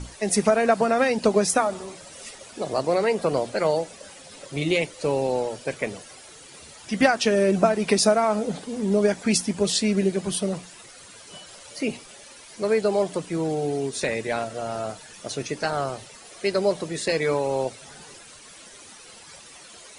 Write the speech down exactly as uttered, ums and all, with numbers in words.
Pensi farai l'abbonamento quest'anno? No, l'abbonamento no, però biglietto perché no? Ti piace il Bari che sarà, i nuovi acquisti possibili che possono... Sì, lo vedo molto più seria, la, la società, vedo molto più serio